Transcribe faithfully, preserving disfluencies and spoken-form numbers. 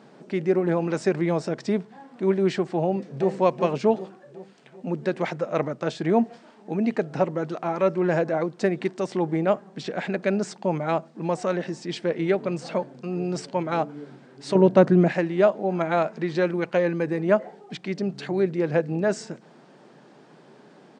كيديروا لهم لا سيرفيونس اكتيف، كيوليو يشوفوهم دو فوا باغ جور مده واحد أربعطاش يوم. ومني كتظهر بعض الاعراض ولا هذا عاوتاني كيتصلوا بينا باش احنا كنسقوا مع المصالح الاستشفائيه وكنصحوا نسقوا مع السلطات المحليه ومع رجال الوقايه المدنيه باش كيتم التحويل ديال هاد الناس